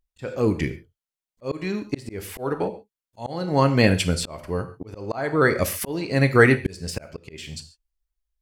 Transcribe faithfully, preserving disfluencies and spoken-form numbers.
to Odoo. Odoo is the affordable, all-in-one management software with a library of fully integrated business applications.